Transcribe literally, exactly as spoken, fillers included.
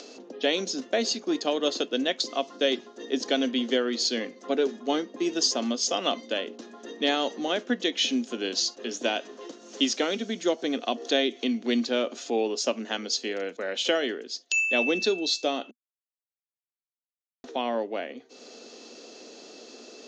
James has basically told us that the next update is going to be very soon, but it won't be the Summer Sun update. Now, my prediction for this is that he's going to be dropping an update in winter for the Southern Hemisphere where Australia is. Now, winter will start far away.